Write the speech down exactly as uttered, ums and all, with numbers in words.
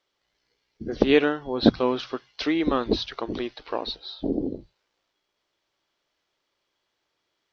The theatre was closed for three months to complete the process.